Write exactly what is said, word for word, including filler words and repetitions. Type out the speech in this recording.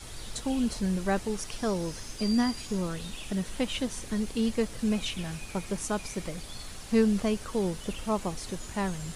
Taunton the rebels killed, in their fury, an officious and eager commissioner of the subsidy, whom they called the Provost of Perrin.